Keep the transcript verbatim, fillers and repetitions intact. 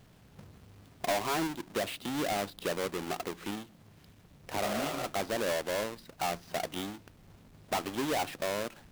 آهنگ دشتی از جواد معروفی، ترانه غزل آواز از سعدی، بقیه اشعار